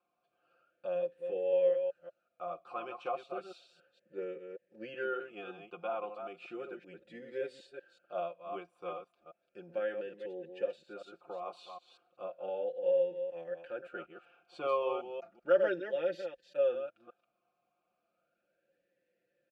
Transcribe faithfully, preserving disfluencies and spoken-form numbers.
Uh, for uh, climate justice, the leader in the battle to make sure that we do this uh, with uh, environmental justice across uh, all of our country. So, Reverend, last uh,